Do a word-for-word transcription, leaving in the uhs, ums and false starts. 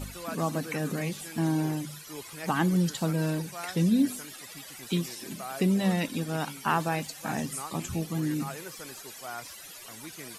Robert Galbraith. Äh, wahnsinnig tolle Krimis. Ich finde ihre Arbeit als Autorin